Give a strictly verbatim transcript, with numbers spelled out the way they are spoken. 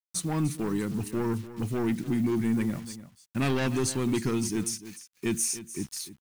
one for you before before we, we move to anything else. And I love this one because it's it's it's